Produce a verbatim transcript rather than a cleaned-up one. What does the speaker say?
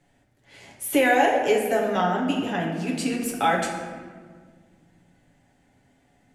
Sarah is the mom behind YouTube's Art